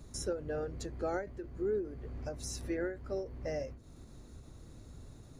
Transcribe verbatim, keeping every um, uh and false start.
Also known to guard the brood of spherical eggs.